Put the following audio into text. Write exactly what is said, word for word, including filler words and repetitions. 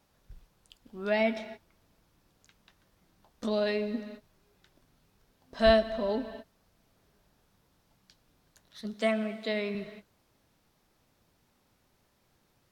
red, blue, purple. So then we do